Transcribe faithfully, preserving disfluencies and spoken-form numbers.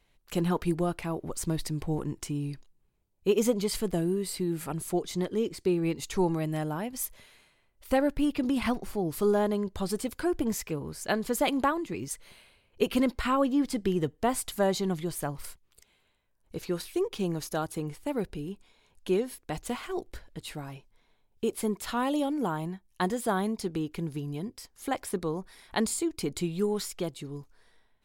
can help you work out what's most important to you. It isn't just for those who've unfortunately experienced trauma in their lives. Therapy can be helpful for learning positive coping skills and for setting boundaries. It can empower you to be the best version of yourself. If you're thinking of starting therapy, give BetterHelp a try. It's entirely online and designed to be convenient, flexible, and suited to your schedule.